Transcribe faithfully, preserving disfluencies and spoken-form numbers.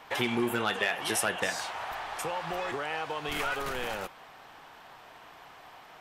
Keep moving like that, just like that. twelve more grab on the other end.